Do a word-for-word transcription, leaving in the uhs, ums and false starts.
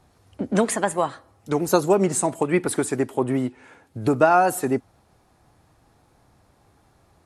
Donc ça va se voir. Donc ça se voit mille cent produits parce que c'est des produits de base, c'est des